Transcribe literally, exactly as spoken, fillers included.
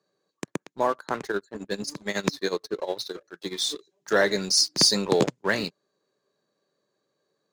Mark Hunter convinced Mansfield to also produce Dragon's single "Rain".